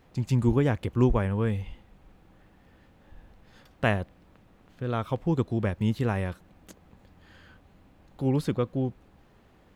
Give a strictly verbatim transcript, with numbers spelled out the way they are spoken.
จริงๆกูก็อยากเก็บลูกไว้นะเว้ยแต่เวลาเขาพูดกับกูแบบนี้ทีไรอะกูรู้สึกว่ากู